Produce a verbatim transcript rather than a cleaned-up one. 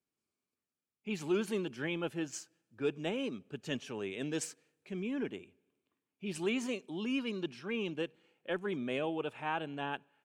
He's losing the dream of his good name, potentially, in this community. He's leaving, leaving the dream that every male would have had in that